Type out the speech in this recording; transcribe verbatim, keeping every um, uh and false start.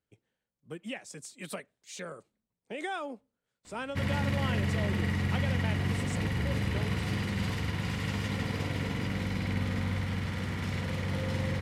But yes, it's it's like, sure, here you go. Sign on the dotted line. It's all you. I gotta imagine this is something.